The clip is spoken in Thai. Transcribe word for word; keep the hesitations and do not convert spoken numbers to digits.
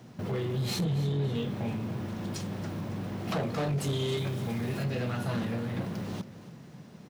ปุยนี่ผมผมต้นจริงผมไม่ได้ตั้งใจจะมาสายเลย